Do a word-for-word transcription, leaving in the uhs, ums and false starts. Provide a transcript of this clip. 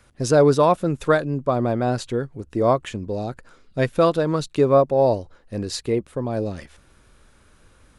As I was often threatened by my master with the auction block, I felt I must give up all and escape for my life.